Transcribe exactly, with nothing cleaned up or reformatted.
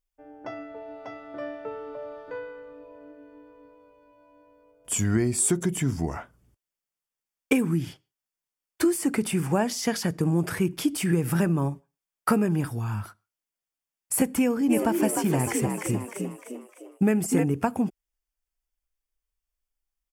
Tu es ce que tu vois. Eh oui, tout ce que tu vois cherche à te montrer qui tu es vraiment, comme un miroir. Cette théorie n'est pas facile à accepter, même si elle n'est pas compliquée.